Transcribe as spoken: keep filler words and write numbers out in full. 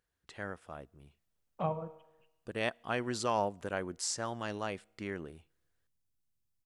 terrified me. But I resolved that I would sell my life dearly.